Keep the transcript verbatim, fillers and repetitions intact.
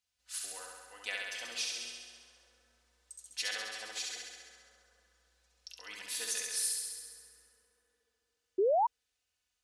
for organic chemistry, general chemistry, or even physics.